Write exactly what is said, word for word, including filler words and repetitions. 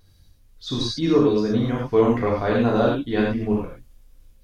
Sus ídolos de niño fueron Rafael Nadal y Andy Murray.